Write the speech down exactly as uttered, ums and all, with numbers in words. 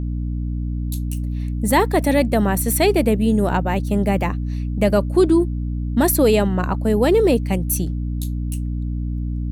Za ka tarar da masu sai da dabino a bakin gada. Daga kudu maso yamma akwai wani mai kanti.